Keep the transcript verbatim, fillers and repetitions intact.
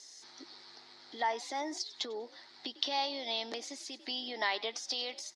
licensed to Pequea, Mississippi, United States.